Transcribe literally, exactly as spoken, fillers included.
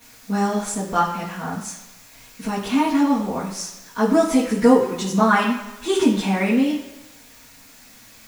"Well," said Blockhead Hans, "if I can't have a horse, I will take the goat which is mine. He can carry me."